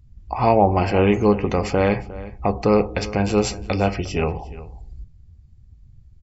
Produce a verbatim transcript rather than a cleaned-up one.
How will my salary go to the fair after expenses are left with zero?